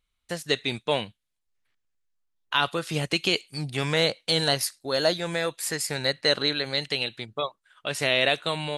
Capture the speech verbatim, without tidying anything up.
de ping pong. Ah, pues fíjate que yo me, en la escuela yo me obsesioné terriblemente en el ping pong. O sea, era como